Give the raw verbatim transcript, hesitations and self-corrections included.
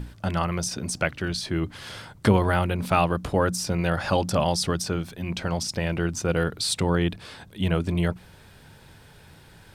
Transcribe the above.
anonymous inspectors who go around and file reports, and they're held to all sorts of internal standards that are storied. You know, the New York